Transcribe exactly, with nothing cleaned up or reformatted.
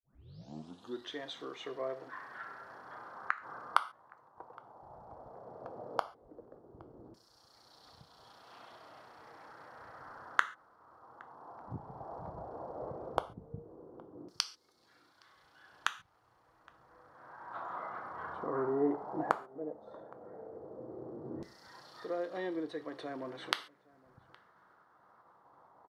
Good chance for survival. It's already eight and a half minutes. But I, I am going to take my time on this one.